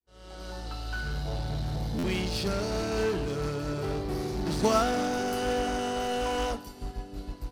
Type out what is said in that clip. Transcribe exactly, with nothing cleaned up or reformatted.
Oui, je le vois.